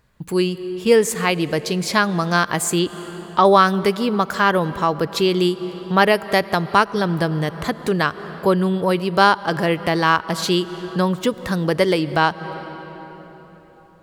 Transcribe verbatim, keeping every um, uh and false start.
ꯄꯨꯏ ꯍꯤꯜꯁ ꯍꯥꯏꯔꯤꯕ ꯆꯤꯡꯁꯥꯡ ꯃꯉꯥ ꯑꯁꯤ ꯑꯋꯥꯡꯗꯒꯤ ꯃꯈꯥꯔꯣꯝ ꯐꯥꯎꯕ ꯆꯦꯜꯂꯤ, ꯃꯔꯛꯇ ꯇꯝꯄꯥꯛ ꯂꯝꯗꯝꯅ ꯊꯠꯇꯨꯅ ꯀꯣꯅꯨꯡ ꯑꯣꯏꯔꯤꯕ ꯑꯒꯔꯇꯂꯥ ꯑꯁꯤ ꯅꯣꯡꯆꯨꯞ ꯊꯪꯕꯗ ꯂꯩꯕ